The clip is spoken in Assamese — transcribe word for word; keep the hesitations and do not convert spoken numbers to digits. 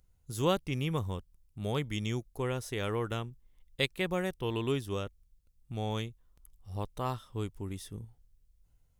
যোৱা তিনি মাহত মই বিনিয়োগ কৰা শ্বেয়াৰৰ দাম একেবাৰে তললৈ যোৱাত মই হতাশ হৈ পৰিছোঁ।